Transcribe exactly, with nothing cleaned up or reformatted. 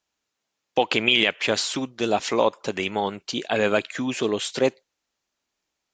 Poche miglia più a sud la flotta dei monti aveva chiuso lo stretto